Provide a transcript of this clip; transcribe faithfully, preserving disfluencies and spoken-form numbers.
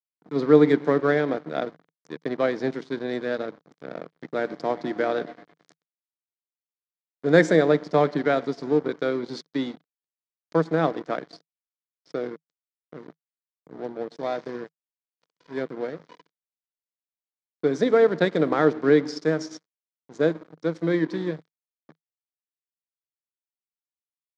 it was a really good program. I, I, if anybody's interested in any of that, I'd uh, be glad to talk to you about it. The next thing I'd like to talk to you about just a little bit, though, is just be personality types. So, one more slide there, the other way. So, has anybody ever taken a Myers-Briggs test? Is that, is that familiar to you?